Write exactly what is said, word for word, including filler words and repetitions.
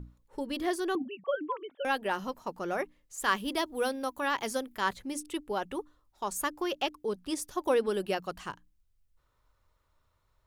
সুবিধাজনক বিকল্প বিচৰা গ্ৰাহকসকলৰ চাহিদা পূৰণ নকৰা এজন কাঠমিস্ত্ৰী পোৱাটো সঁচাকৈ এক অতিষ্ঠ কৰিবলগীয়া কথা।